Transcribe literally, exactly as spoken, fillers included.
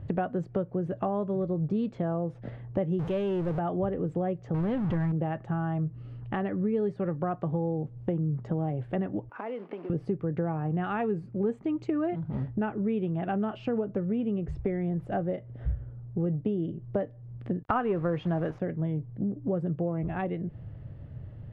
about this book was all the little details that he gave about what it was like to live during that time. And it really sort of brought the whole thing to life. And it, I didn't think it was super dry. Now, I was listening to it, mm-hmm. not reading it. I'm not sure what the reading experience of it would be, but the audio version of it certainly wasn't boring. I didn't